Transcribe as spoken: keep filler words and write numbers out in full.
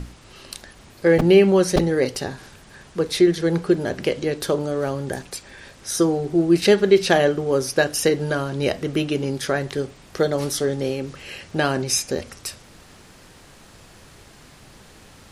Her name was Henrietta, but children could not get their tongue around that. So whichever the child was that said Nani at the beginning, trying to pronounce her name, Nani stuck.